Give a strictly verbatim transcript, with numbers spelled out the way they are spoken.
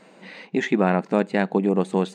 és hibának tartják, hogy Oroszország